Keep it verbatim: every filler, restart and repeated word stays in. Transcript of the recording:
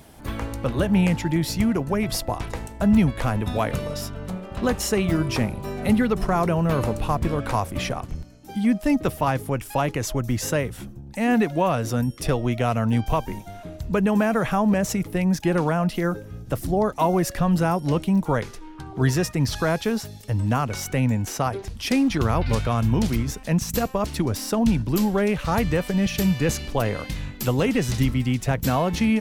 But let me introduce you to WaveSpot, a new kind of wireless. Let's say you're Jane, and you're the proud owner of a popular coffee shop. You'd think the five-foot ficus would be safe, and it was until we got our new puppy. But no matter how messy things get around here, the floor always comes out looking great, resisting scratches and not a stain in sight. Change your outlook on movies and step up to a Sony Blu-ray high-definition disc player, the latest D V D technology